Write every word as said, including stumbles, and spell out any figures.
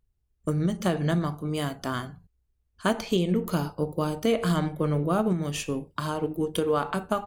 omu mita abiri n'amakumi ataano. Hatihinduka okwate aha mukono gwa bumosho aha ruguuto rwa Upper